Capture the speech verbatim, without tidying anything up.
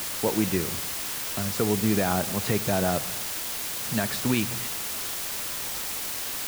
what we do. Uh, so we'll do that. We'll take that up next week.